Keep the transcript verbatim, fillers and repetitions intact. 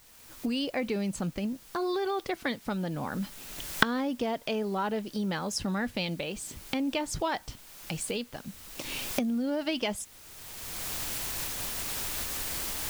We are doing something a little different from the norm. I get a lot of emails from our fan base, and guess what? I save them. In lieu of a guest...